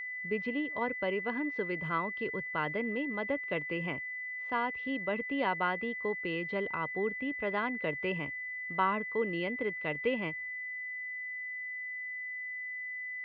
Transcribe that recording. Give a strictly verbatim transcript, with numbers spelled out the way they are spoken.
बिजली और परिवहन सुविधाओं के उत्पादन में मदद करते हैं, साथ ही बढ़ती आबादी को पेयजल आपूर्ति प्रदान करते हैं, बाढ़ को नियंत्रित करते हैं